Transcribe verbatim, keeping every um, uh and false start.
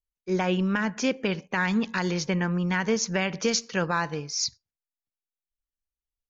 La imatge pertany a les denominades Verges trobades.